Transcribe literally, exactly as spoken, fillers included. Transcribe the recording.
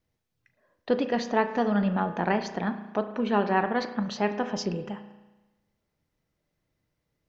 Tot i que es tracta d'un animal terrestre, pot pujar als arbres amb certa facilitat.